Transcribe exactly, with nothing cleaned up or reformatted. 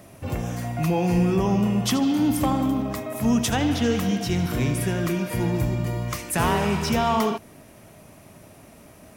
朦胧中仿佛穿着一件黑色礼服，在脚